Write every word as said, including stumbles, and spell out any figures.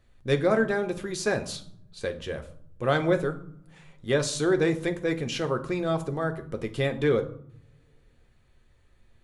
"They've got her down to three cents, said Jeff, "but I'm with her. Yes, sir, they think they can shove her clean off the market, but they can't do it.